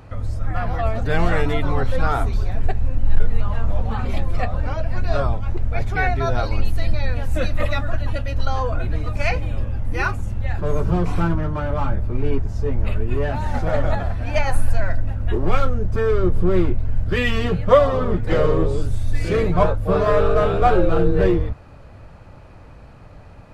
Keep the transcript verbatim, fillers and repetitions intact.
Then we're going to need more schnapps. No, I can't do that one. See if we can put it a bit lower, okay? Yeah? For the first time in my life, lead singer. Yes, sir. Yes, sir. One, two, three. The whole goes sing hop for la la la la la.